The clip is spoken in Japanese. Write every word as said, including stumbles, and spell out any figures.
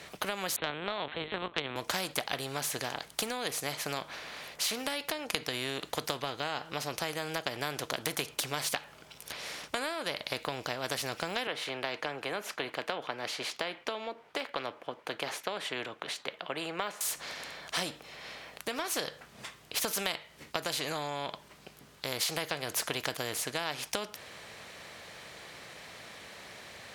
倉持さんの Facebook にも書いてありますが、昨日ですね、その信頼関係という言葉が、まあ、その対談の中で何度か出てきました。まあ、なので、え今回私の考える信頼関係の作り方をお話ししたいと思って、このポッドキャストを収録しております。はい。で、まず、一つ目、私の、えー、信頼関係の作り方ですが、一つ、